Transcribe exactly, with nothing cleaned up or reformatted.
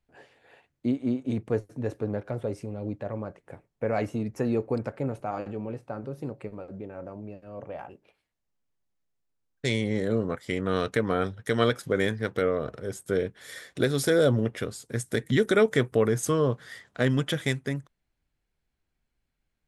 Y, y, y pues después me alcanzó ahí sí una agüita aromática, pero ahí sí se dio cuenta que no estaba yo molestando, sino que más bien era un miedo real. Sí, me imagino, qué mal, qué mala experiencia, pero este le sucede a muchos. Este, yo creo que por eso hay mucha gente